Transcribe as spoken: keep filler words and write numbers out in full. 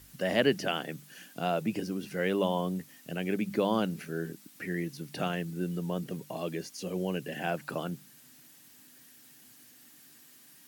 ahead of time uh, because it was very long, and I'm going to be gone for periods of time in the month of August, so I wanted to have con